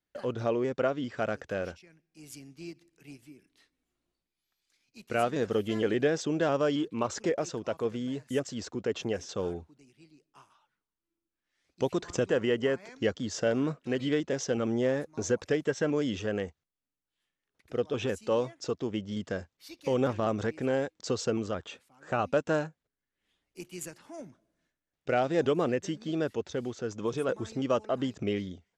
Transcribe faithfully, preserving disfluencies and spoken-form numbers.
odhaluje pravý charakter. Právě v rodině lidé sundávají masky a jsou takoví, jací skutečně jsou. Pokud chcete vědět, jaký jsem, nedívejte se na mě, zeptejte se mojí ženy. Protože to, co tu vidíte, ona vám řekne, co jsem zač. Chápete? Právě doma necítíme potřebu se zdvořile usmívat a být milí.